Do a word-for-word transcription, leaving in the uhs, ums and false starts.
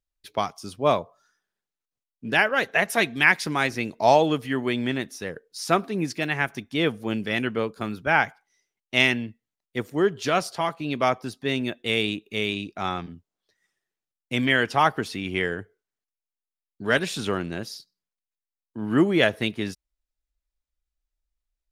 spots as well. That right. That's like maximizing all of your wing minutes there. Something is going to have to give when Vanderbilt comes back. And if we're just talking about this being a, a, um, a meritocracy here, Reddish is earned this. Rui, I think, is